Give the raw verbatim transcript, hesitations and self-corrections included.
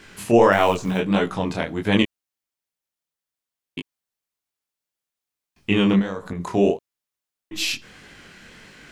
four hours and had no contact with anyone in an American court, which